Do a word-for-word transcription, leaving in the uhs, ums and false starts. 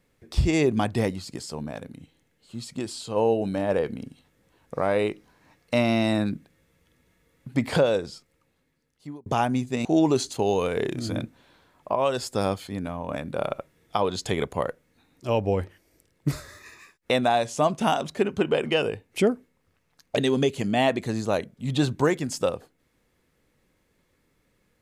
Kid, my dad used to get so mad at me. He used to get so mad at me, right? And because he would buy me things, coolest toys mm. and all this stuff, you know, and uh, I would just take it apart. Oh, boy. And I sometimes couldn't put it back together. Sure. And it would make him mad because he's like, "You just breaking stuff."